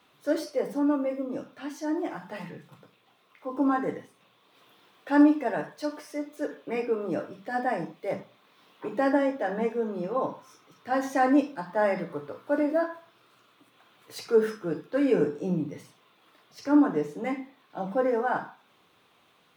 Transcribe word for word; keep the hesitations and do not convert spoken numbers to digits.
そしてその恵みを他者に与えること。ここまでです。神から直接恵みをいただいて、いただいた恵みを他者に与えること。これが祝福という意味です。しかもですね、これは